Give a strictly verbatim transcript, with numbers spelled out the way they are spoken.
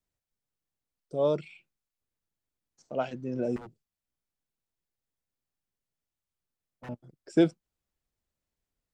اختار صلاح الدين الأيوبي. كسبت.